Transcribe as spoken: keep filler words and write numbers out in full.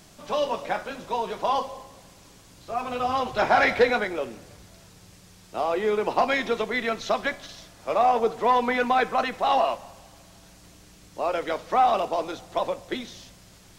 Talbot, captains, calls you forth. Summon at arms to Harry, King of England. Now yield him homage as obedient subjects, and I'll withdraw me in my bloody power. But if you frown upon this proffered peace,